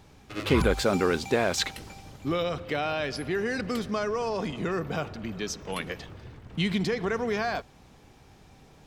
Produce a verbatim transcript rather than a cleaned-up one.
K-Duck's under his desk. Look, guys, if you're here to boost my role, you're about to be disappointed. You can take whatever we have.